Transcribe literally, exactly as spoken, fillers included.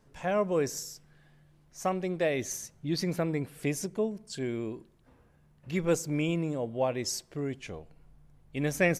Parable is something that is using something physical to give us meaning of what is spiritual. In a sense,